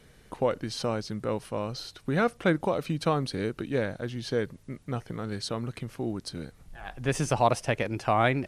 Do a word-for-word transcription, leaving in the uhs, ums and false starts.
quite this size in Belfast. We have played quite a few times here, but yeah, as you said, n- nothing like this. So I'm looking forward to it. Uh, this is the hottest ticket in town.